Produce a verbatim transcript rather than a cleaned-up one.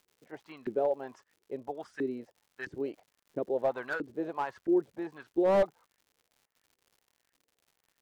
interesting developments in both cities this week. A couple of other notes. Visit my sports business blog.